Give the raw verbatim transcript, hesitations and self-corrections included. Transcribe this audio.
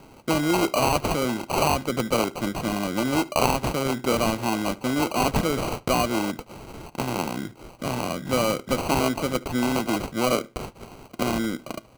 Then we also started the business, uh, then we also did our homework, then we also studied um, uh, the, the scientific community's work in